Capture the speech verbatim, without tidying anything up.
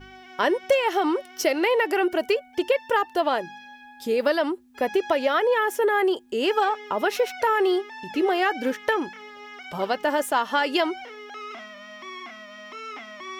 अन्ते अहं चेन्नैनगरं प्रति टिकेट् प्राप्तवान्। केवलं कतिपयानि आसनानि एव अवशिष्टानि इति मया दृष्टम्। भवतः साहाय्यं